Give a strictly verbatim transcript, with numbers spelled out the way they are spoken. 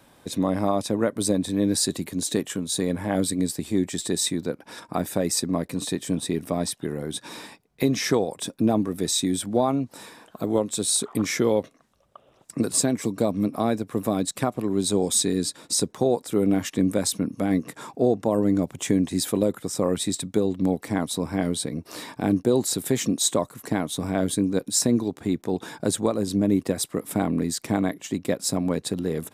To my heart. I represent an inner city constituency, and housing is the hugest issue that I face in my constituency advice bureaus. In short, a number of issues. One, I want to ensure that central government either provides capital resources, support through a national investment bank, or borrowing opportunities for local authorities to build more council housing and build sufficient stock of council housing that single people, as well as many desperate families, can actually get somewhere to live